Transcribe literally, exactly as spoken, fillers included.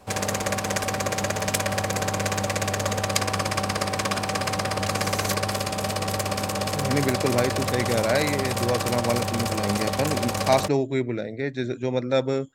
नहीं बिल्कुल भाई, तू सही कह रहा है। ये दुआ सलाम वाला टीम बुलाएंगे अपन, खास लोगों को ही बुलाएंगे जो जो मतलब